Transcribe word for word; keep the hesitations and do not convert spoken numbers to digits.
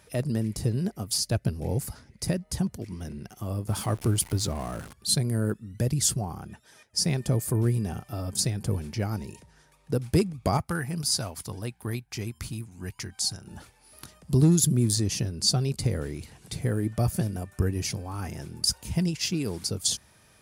Edmonton of Steppenwolf, Ted Templeman of Harper's Bazaar, singer Betty Swan, Santo Farina of Santo and Johnny, the Big Bopper himself, the late great J P Richardson, blues musician Sonny Terry, Terry Buffin of British Lions, Kenny Shields of